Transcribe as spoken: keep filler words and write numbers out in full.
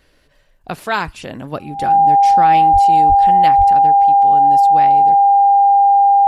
a fraction of what you've done. They're trying to connect other people in this way. They're